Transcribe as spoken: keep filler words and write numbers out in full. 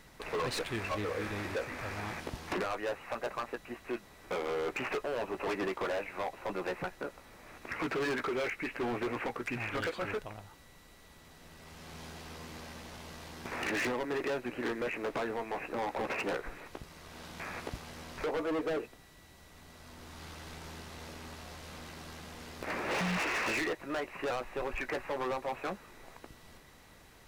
Est-ce que je l'ai vu là, Gravia six cent quatre-vingt-sept, piste, euh, piste onze, autorisé décollage, vent cent degrés cinq nœuds. Autorisé décollage, piste onze, zéro cent copies six cent quatre-vingt-sept. Je remets les gaz de kilomètre, je n'ai pas les vents en compte final. Je remets les gaz. Juliette Mike Sierra, c'est reçu, quelles sont vos intentions?